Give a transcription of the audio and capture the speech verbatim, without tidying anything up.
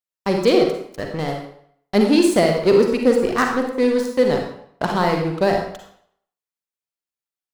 "I did," said Ned, "and he said it was because the atmosphere was thinner the higher you get."